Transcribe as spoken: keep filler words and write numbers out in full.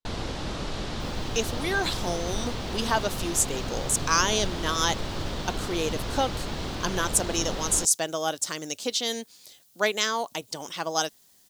If we're home, we have a few staples. I am not a creative cook. I'm not somebody that wants to spend a lot of time in the kitchen. Right now, I don't have a lot of